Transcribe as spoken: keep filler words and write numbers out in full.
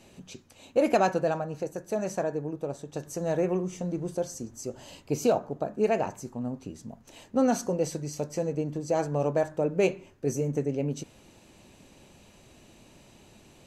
Il ricavato della manifestazione sarà devoluto all'associazione Revolution di Busto Arsizio, che si occupa di ragazzi con autismo. Non nasconde soddisfazione ed entusiasmo Roberto Albè, presidente degli Amici